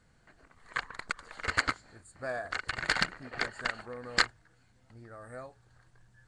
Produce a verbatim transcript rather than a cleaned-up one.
It's back. P P S San Bruno need our help.